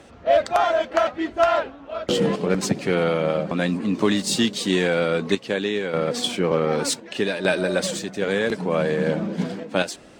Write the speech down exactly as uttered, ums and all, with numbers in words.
École capitale. Le problème, c'est que on a une, une politique qui est euh, décalée euh, sur euh, ce qu'est la, la, la société réelle, quoi. Et, euh, enfin,